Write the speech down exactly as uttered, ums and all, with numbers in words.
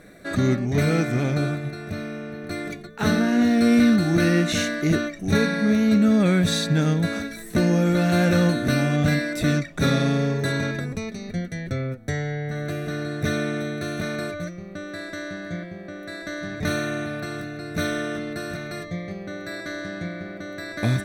good weather. I wish it would rain or snow, for I don't want to go. Off